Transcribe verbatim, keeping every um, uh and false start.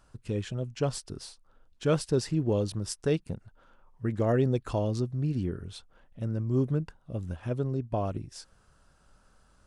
application of justice, just as he was mistaken regarding the cause of meteors and the movement of the heavenly bodies.